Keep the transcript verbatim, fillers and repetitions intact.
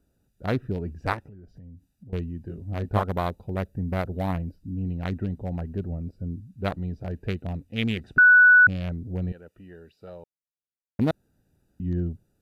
I feel exactly the same way you do. I talk about collecting bad wines, meaning I drink all my good ones, and that means I take on any experience and when it appears. So you